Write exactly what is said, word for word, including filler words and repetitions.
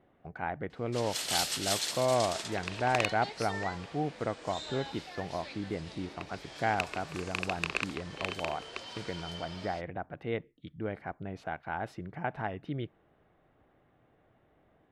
ส่งขายไปทั่วโลกครับแล้วก็ยังได้รับรางวัลผู้ประกอบธุรกิจส่งออกดีเด่นปีสองพันสิบเก้าครับหรือรางวัล พี เอ็ม Award ซึ่งเป็นรางวัลใหญ่ระดับประเทศอีกด้วยครับในสาขาสินค้าไทยที่มี